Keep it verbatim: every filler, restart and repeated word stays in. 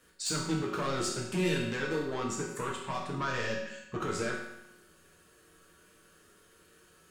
Simply because, again, they're the ones that first popped in my head because they're